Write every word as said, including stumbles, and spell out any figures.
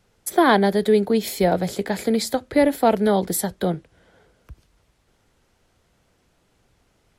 Dda nad ydw i'n gweithio, felly gallwn ni stopio ar y ffordd nôl dy' Sadwrn.